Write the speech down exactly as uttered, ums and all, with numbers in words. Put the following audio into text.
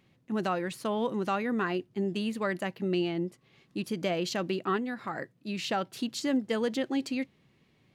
and with all your soul and with all your might. And these words I command you today shall be on your heart. You shall teach them diligently to your